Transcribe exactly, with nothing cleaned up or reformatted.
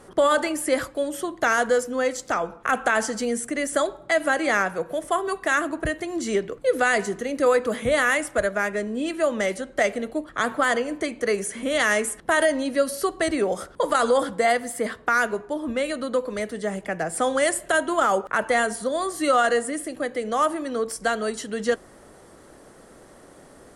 podem ser consultadas no edital. A taxa de inscrição é variável, conforme o cargo pretendido, e vai de trinta e oito reais para vaga nível médio técnico a quarenta e três reais para nível superior. O valor deve ser pago por meio do documento de arrecadação estadual até às onze horas e cinquenta e nove minutos da noite do dia